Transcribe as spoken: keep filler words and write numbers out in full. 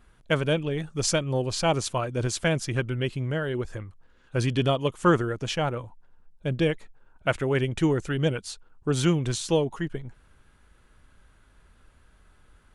Evidently, the sentinel was satisfied that his fancy had been making merry with him, as he did not look further at the shadow, and Dick, after waiting two or three minutes, resumed his slow creeping.